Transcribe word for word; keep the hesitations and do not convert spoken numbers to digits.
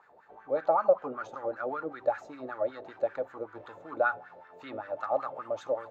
ويتعلق المشروع الأول بتحسين نوعية التكفل بالطفولة، فيما يتعلق المشروع